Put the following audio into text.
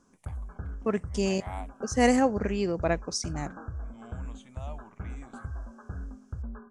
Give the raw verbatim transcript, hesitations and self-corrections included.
Porque, o sea, eres aburrido para cocinar. No, no soy nada aburrido.